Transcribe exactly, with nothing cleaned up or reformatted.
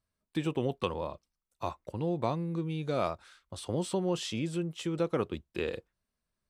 ってちょっと思ったのは、あ、この番組が、まあそもそもシーズン中だからといって、